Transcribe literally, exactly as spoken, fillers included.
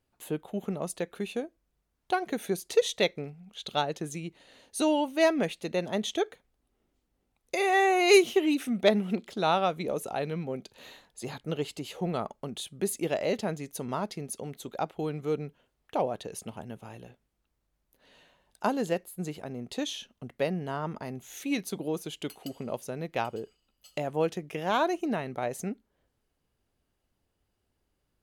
Apfelkuchen aus der Küche. »Danke fürs Tischdecken«, strahlte sie. »So, wer möchte denn ein Stück?« »Ich«, riefen Ben und Clara wie aus einem Mund. Sie hatten richtig Hunger, und bis ihre Eltern sie zum Martinsumzug abholen würden, dauerte es noch eine Weile. Alle setzten sich an den Tisch, und Ben nahm ein viel zu großes Stück Kuchen auf seine Gabel. Er wollte gerade hineinbeißen,